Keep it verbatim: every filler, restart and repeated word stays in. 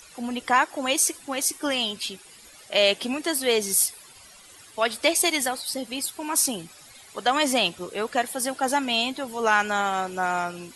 comunicar com esse, com esse cliente, é, que muitas vezes pode terceirizar o seu serviço, como assim? Vou dar um exemplo. Eu quero fazer um casamento, eu vou lá na, na,